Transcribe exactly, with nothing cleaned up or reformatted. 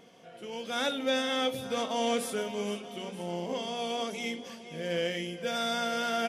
تو قلب هفت آسمون تو ماییم حیدر